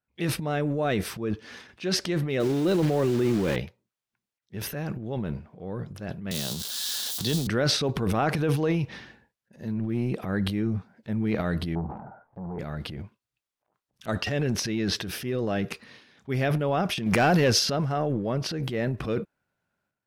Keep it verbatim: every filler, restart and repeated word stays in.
If my wife would just give me a little more leeway. If that woman or that man didn't dress so provocatively, and we argue, and we argue, and we argue. Our tendency is to feel like we have no option. God has somehow once again put